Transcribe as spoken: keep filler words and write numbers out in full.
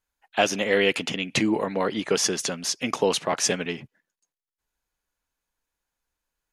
as an area containing two or more ecosystems in close proximity.